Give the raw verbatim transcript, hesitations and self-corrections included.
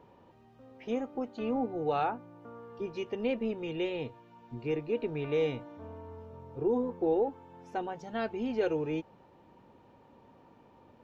फिर कुछ यूं हुआ कि जितने भी मिले गिरगिट मिले। रूह को समझना भी जरूरी।